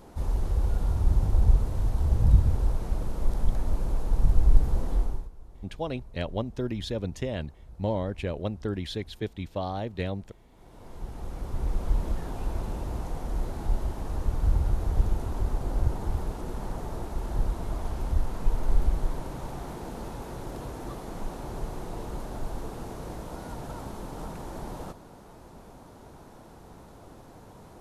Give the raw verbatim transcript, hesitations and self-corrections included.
twenty at one thirty-seven ten. March at one thirty-six fifty-five, down th